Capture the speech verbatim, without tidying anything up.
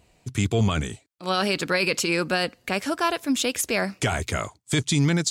People money. Well, I hate to break it to you, but Geico got it from Shakespeare. Geico. fifteen minutes